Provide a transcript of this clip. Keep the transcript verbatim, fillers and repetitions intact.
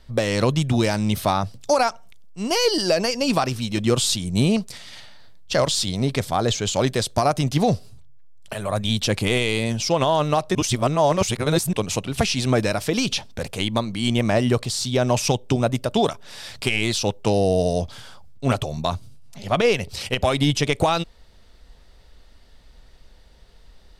Bero di due anni fa. Ora, nel, nei, nei vari video di Orsini, c'è Orsini che fa le sue solite sparate in tv. E allora dice che suo nonno attendussiva nonno si credeva sotto il fascismo ed era felice, perché i bambini è meglio che siano sotto una dittatura che sotto una tomba. E va bene. E poi dice che quando